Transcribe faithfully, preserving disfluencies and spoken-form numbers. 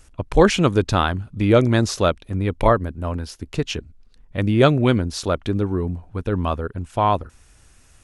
A portion of the time, the young men slept in the apartment known as the kitchen, and the young women slept in the room with their mother and father.